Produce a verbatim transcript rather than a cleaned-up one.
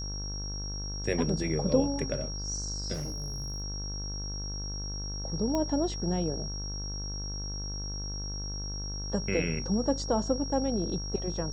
全部の授業が終わってから。うん、子供は楽しくないよね。だって、うん、友達と遊ぶために行ってるじゃん。